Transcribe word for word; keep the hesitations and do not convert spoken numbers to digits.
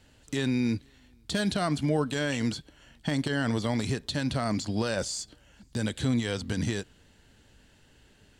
In ten times more games, Hank Aaron was only hit ten times less than Acuna has been hit